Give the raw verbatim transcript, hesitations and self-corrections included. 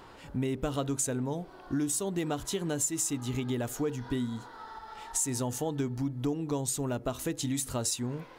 Mais paradoxalement, le sang des martyrs n'a cessé d'irriguer la foi du pays. Ces enfants de Budong en sont la parfaite illustration,